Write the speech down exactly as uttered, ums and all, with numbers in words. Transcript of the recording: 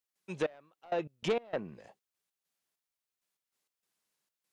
them again.